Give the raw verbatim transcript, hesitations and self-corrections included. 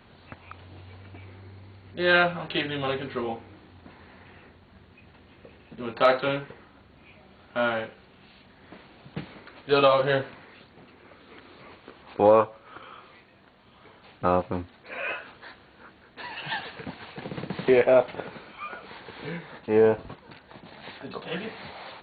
Yeah, I'm keeping him under control. You want to talk to him? Alright. Yo, dog, here. What? Nothing. Yeah. Yeah. Did you take it?